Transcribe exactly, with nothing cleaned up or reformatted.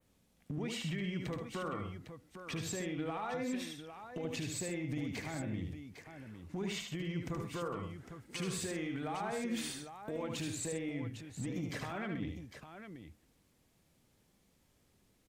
Which do you prefer, to save lives or to save the economy? Which do you prefer, to save lives or to save the economy?